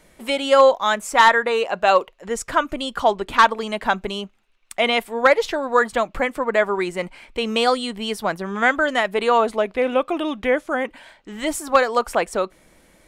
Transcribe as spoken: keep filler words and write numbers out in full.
video on Saturday about this company called the Catalina Company. And if Register Rewards don't print for whatever reason, they mail you these ones. And remember in that video, I was like, they look a little different. This is what it looks like. So